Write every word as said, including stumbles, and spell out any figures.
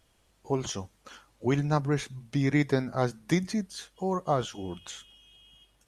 Also, will numbers be written as digits or as words?